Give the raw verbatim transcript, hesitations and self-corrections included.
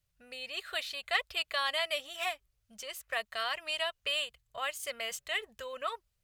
मेरी खुशी का ठिकाना नहीं है जिस प्रकार मेरा पेट और सेमेस्टर दोनों